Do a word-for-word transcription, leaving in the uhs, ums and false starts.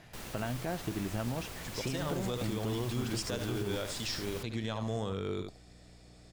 palancas que utilizamos siempre. On voit qu'en Ligue deux, le stade affiche régulièrement euh,